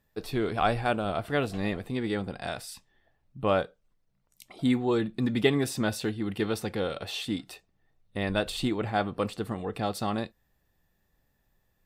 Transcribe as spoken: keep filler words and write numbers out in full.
too. I had a, I forgot his name. I think he began with an S, but he would, in the beginning of the semester, he would give us like a, a sheet, and that sheet would have a bunch of different workouts on it.